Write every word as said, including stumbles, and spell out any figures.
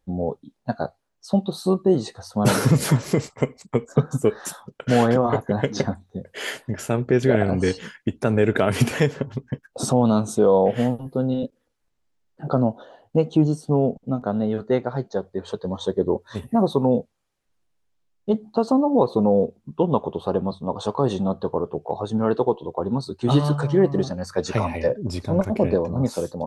もう、なんか、ほんと数ページしか進まないんですよね。そうそうそうそう。もうええわってなっちゃうんで。なんかさんページぐらいなんで、一旦寝るか、みたいな。そうなんですよ。本当に。なんかあの、ね、休日のなんかね、予定が入っちゃっておっしゃってましたけど、なんかその、え、田さんの方はその、どんなことされます？なんか社会人になってからとか始められたこととかあります？休日限られてるじゃないですか、時間って。はいはい、時間そんなことでは何されてます？